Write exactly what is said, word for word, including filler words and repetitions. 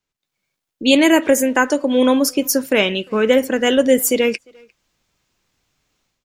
Viene rappresentato come un uomo schizofrenico ed è il fratello del serial killer.